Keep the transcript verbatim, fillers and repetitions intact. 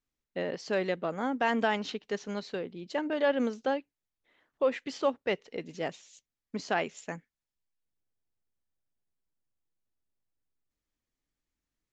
e, söyle bana. Ben de aynı şekilde sana söyleyeceğim. Böyle aramızda hoş bir sohbet edeceğiz. Müsaitsen.